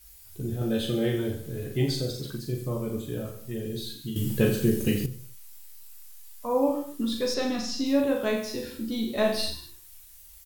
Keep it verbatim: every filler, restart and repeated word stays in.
den her nationale indsats, der skal til for at reducere E R S i danske grise. Og nu skal jeg se, om jeg siger det rigtigt, fordi at